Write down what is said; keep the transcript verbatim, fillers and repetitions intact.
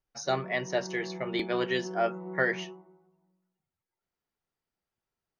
Some ancestors from the villages of Perche.